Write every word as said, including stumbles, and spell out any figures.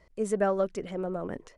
Isabel looked at him a moment.